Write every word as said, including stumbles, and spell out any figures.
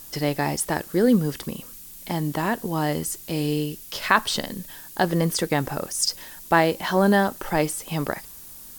today, guys, that really moved me. And that was a caption of an Instagram post by Helena Price Hambrecht.